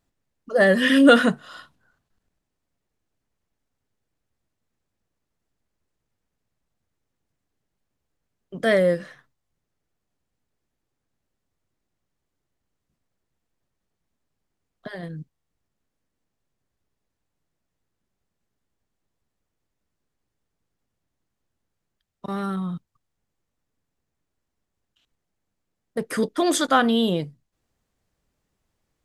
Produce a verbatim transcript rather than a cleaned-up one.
네. 네. 네. 아, 근데 교통수단이